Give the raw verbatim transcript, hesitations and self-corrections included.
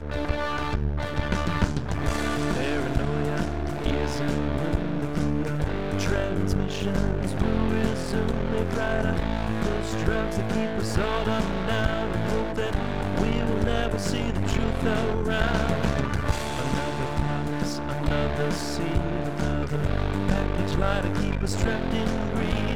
Paranoia isn't in the cooler. Transmissions will resume a brighter. Those drugs that keep us all up now and hope that we will never see the truth around. Another promise, another seed, another package lie to keep us trapped in greed.